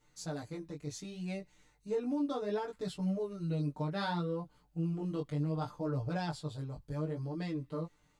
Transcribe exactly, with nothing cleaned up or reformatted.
a la gente que sigue, y el mundo del arte es un mundo enconado, un mundo que no bajó los brazos en los peores momentos,